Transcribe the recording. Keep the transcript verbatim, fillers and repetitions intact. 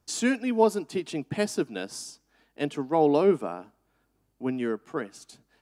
Certainly wasn't teaching passiveness and to roll over when you're oppressed.